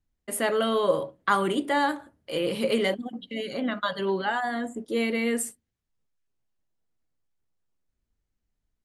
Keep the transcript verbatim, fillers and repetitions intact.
Hacerlo ahorita, eh, en la noche, en la madrugada, si quieres.